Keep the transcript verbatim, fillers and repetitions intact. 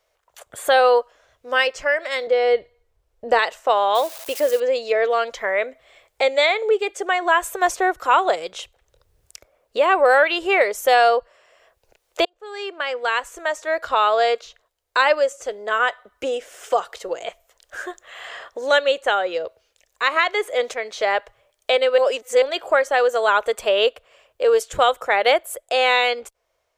So my term ended that fall because it was a year-long term. And then we get to my last semester of college. Yeah, we're already here. So thankfully, my last semester of college, I was to not be fucked with. Let me tell you. I had this internship, and it was the only course I was allowed to take. It was twelve credits, and